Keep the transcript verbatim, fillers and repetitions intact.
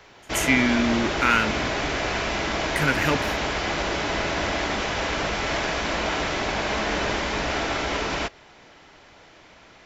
to um, kind of help